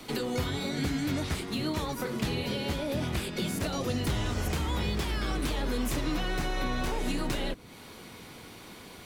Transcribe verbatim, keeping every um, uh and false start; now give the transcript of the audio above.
The one you won't forget. It's going down, it's going down, yelling timber. You better